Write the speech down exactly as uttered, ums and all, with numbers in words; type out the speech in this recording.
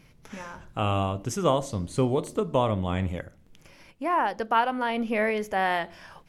Yeah. Uh, this is awesome. So what's the bottom line here? Yeah, the bottom line here is that